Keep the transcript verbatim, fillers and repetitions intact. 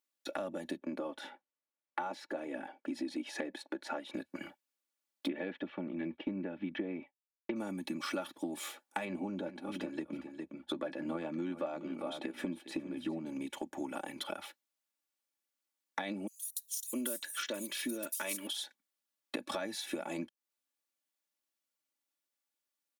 arbeiteten dort Aasgeier, wie sie sich selbst bezeichneten. Die Hälfte von ihnen Kinder wie Jay. Immer mit dem Schlachtruf hundert auf den Lippen, sobald ein neuer Müllwagen aus der fünfzehn Millionen Metropole eintraf. hundert stand für Einhus. Der Preis für ein